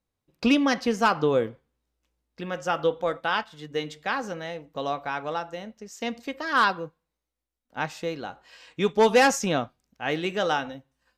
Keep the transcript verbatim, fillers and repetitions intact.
Climatizador. Climatizador portátil de dentro de casa, né? Coloca água lá dentro e sempre fica água. Achei lá. E o povo é assim, ó. Aí liga lá, né?